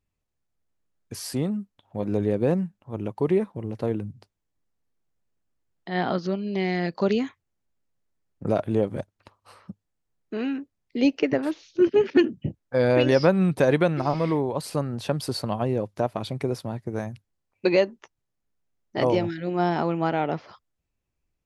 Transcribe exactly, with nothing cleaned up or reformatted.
الصين ولا اليابان ولا كوريا ولا تايلاند؟ آه، اظن آه، كوريا. لا، اليابان. مم. ليه كده بس؟ آه، ماشي. اليابان تقريبا عملوا اصلا شمس صناعية وبتاع، فعشان كده اسمها كده يعني. بجد؟ لا، دي اه. معلومة اول مرة اعرفها.